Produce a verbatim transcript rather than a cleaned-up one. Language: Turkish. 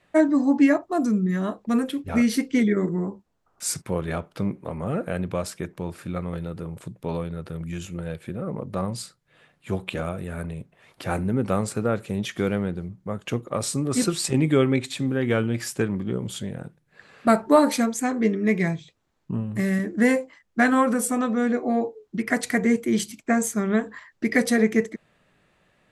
Güzel bir hobi yapmadın mı ya? Bana çok Ya değişik geliyor bu. spor yaptım ama yani basketbol falan oynadım, futbol oynadım, yüzme falan ama dans yok ya yani kendimi dans ederken hiç göremedim. Bak çok aslında Ya, sırf seni görmek için bile gelmek isterim biliyor musun yani? bak bu akşam sen benimle gel. Hmm. Ee, ve ben orada sana böyle o birkaç kadeh değiştikten sonra birkaç hareket